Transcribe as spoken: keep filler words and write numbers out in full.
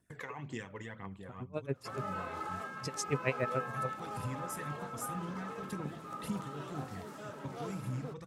काम किया, बढ़िया काम किया। हाँ, बहुत अच्छा जस्टिफाई कर रहा हूँ। कोई हीरो से आपको पसंद नहीं आया तो चलो ठीक है, ओके ओके। तो कोई हीरो